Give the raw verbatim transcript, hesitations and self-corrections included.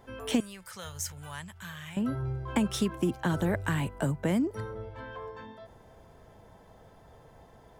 Can you close one eye and keep the other eye open?